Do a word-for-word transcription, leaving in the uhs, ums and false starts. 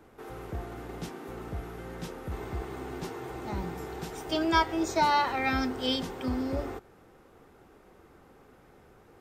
Yan. Steam natin siya around eight to